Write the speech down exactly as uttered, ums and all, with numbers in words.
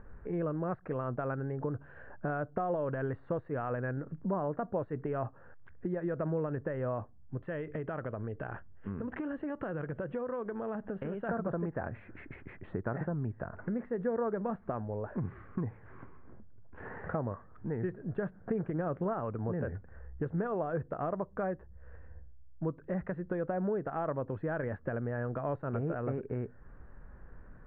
Elon Muskilla on tällainen niin kuin, ä, taloudellis-sosiaalinen valtapositio, jota mulla nyt ei ole, mutta se ei, ei tarkoita mitään. Mm. No, mutta kyllä se jotain tarkoittaa. Joe Rogan, mä oon lähtenyt... Ei tarkoita mitään. Se ei tarkoita mitään. No, miksei Joe Rogan vastaa mulle? Niin. Come on. Niin. Siis just thinking out loud, mutta niin, jos me ollaan yhtä arvokkaita, mutta ehkä sitten on jotain muita arvotusjärjestelmiä, jonka osana ei, täällä... Ei, ei.